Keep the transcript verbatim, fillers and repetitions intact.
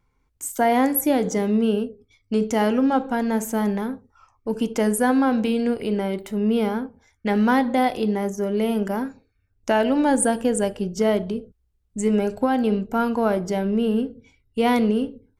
Sayansi ya jamii ni taaluma pana sana ukitazama mbinu inayotumia na mada inazolenga. Taaluma zake za kijadi zimekuwa ni mpango wa jamii, yani